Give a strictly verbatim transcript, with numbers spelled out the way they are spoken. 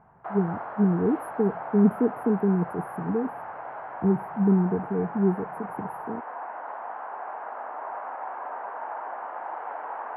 Yeah, no worries, but once it's something that's established, I've been able to use it successfully.